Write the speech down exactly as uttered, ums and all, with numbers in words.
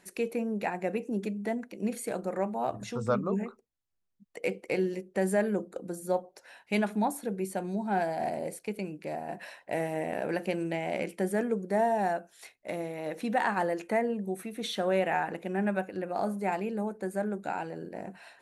سكيتنج عجبتني جدا، نفسي اجربها، بشوف التزلج. فيديوهات. الت- التزلج بالظبط. هنا في مصر بيسموها سكيتنج، آه، آه، لكن آه، التزلج ده آه، في بقى على التلج وفي في الشوارع، لكن انا بك- اللي بقصدي عليه اللي هو التزلج على ال-